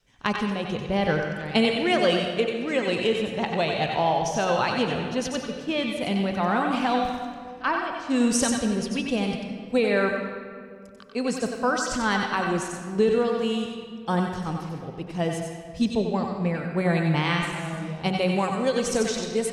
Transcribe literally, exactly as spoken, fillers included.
I can make it better. And it really, it really isn't that way at all. So, I, you know, just with the kids and with our own health, I went to something this weekend where it was the first time I was literally uncomfortable because people weren't wearing masks and they weren't really socially distanced.